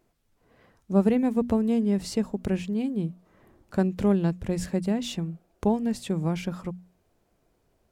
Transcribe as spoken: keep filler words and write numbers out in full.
Во время выполнения всех упражнений контроль над происходящим полностью в ваших руках.